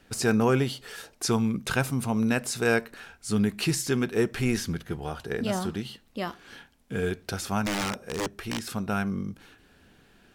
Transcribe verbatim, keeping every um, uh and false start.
Du hast ja neulich zum Treffen vom Netzwerk so eine Kiste mit L Ps mitgebracht, erinnerst ja. du dich? Ja. Äh, das waren ja L Ps von deinem